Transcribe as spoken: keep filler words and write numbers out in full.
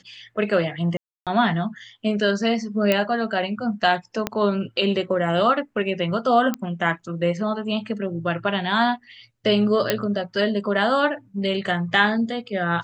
porque obviamente es mamá, ¿no? Entonces voy a colocar en contacto con el decorador, porque tengo todos los contactos, de eso no te tienes que preocupar para nada. Tengo el contacto del decorador, del cantante que va